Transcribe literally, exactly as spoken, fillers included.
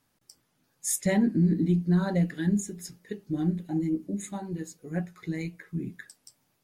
Stanton liegt nahe der Grenze zu Piedmont an den Ufern des Red Clay Creek.